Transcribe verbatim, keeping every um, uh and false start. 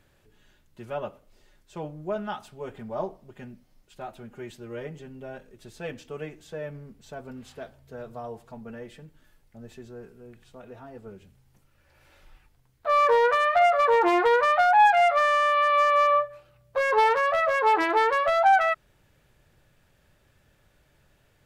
develop. So when that's working well, we can start to increase the range, and uh, it's the same study, same seven-stepped uh, valve combination, and this is a, the slightly higher version.